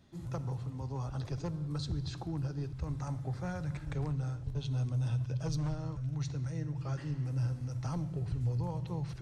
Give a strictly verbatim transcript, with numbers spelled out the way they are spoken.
تبعوا في الموضوع عن كثب مسؤولية شكون هذه نتعمقوا فيها، لكن كوننا لجنة منها أزمة مجتمعين وقاعدين منها نتعمقوا في الموضوع.